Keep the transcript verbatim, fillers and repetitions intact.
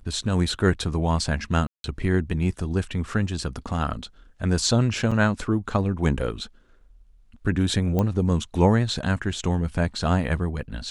The snowy skirts of the Wasatch Mountains appeared beneath the lifting fringes of the clouds, and the sun shone out through colored windows, producing one of the most glorious after-storm effects I ever witnessed.